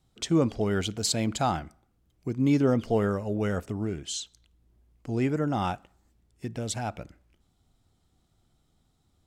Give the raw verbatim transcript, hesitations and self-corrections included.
two employers at the same time, with neither employer aware of the ruse. Believe it or not, it does happen.